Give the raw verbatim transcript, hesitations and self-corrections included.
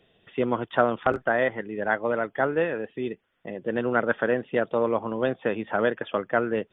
sí hemos echado en falta es el liderazgo del alcalde, es decir, eh, tener una referencia a todos los onubenses y saber que su alcalde